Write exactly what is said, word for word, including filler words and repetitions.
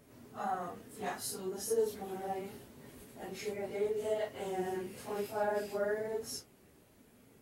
Um, yeah, so this is my entry I did get, and twenty-five words.